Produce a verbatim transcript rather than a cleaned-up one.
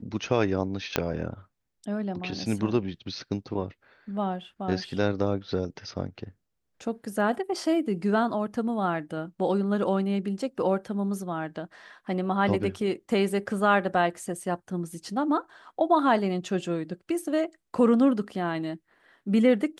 Bu çağ yanlış çağ ya. Öyle Bu kesin maalesef. burada bir, bir sıkıntı var. Var, var. Eskiler daha güzeldi sanki. Çok güzeldi ve şeydi, güven ortamı vardı. Bu oyunları oynayabilecek bir ortamımız vardı. Hani Tabii. mahalledeki teyze kızardı belki ses yaptığımız için ama o mahallenin çocuğuyduk biz ve korunurduk yani. Bilirdik